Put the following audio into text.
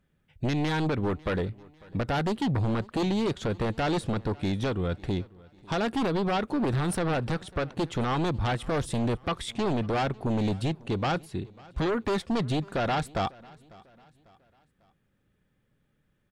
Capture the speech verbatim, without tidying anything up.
निन्यानवे वोट पड़े। बता दें कि बहुमत के लिए एक सौ तैंतालीस मतों की जरूरत थी। हालांकि रविवार को विधानसभा अध्यक्ष पद के चुनाव में भाजपा और शिंदे पक्ष के उम्मीदवार को मिली जीत के बाद से फ्लोर टेस्ट में जीत का रास्ता